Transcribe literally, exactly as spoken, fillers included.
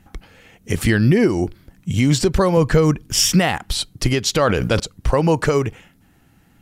If you're new, use the promo code SNAPS to get started. That's promo code